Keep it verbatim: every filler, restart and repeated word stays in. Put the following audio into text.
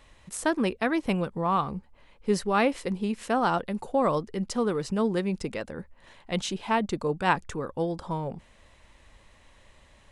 Suddenly, everything went wrong. His wife and he fell out and quarreled until there was no living together, and she had to go back to her old home.